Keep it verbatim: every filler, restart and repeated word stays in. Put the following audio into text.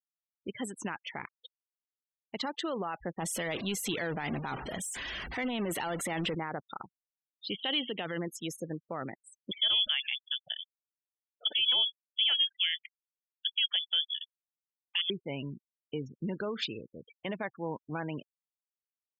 because it's not tracked. I talked to a law professor at U C Irvine about this. Her name is Alexandra Nadapoff. She studies the government's use of informants. Everything is negotiated. In effect, we're running